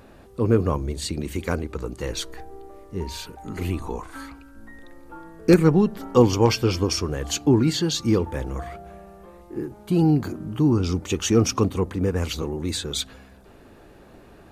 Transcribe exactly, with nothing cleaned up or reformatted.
El meu nom, insignificant i pedantesc, és Rigor. He rebut els vostres dos sonets, Ulisses i el Pènor. Tinc dues objeccions contra el primer vers de l'Ulisses.